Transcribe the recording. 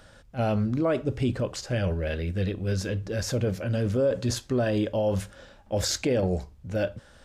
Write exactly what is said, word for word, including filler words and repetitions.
um, like the Peacock's Tail, really, that it was a, a sort of an overt display of of skill that